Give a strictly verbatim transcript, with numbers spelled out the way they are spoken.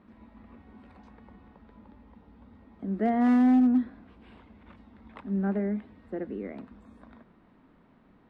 And then another set of earrings.